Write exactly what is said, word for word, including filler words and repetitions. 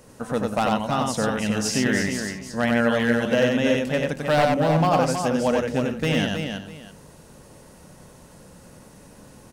for the final concert in the series. Rain earlier in the day may have kept the crowd more modest than what it could have been.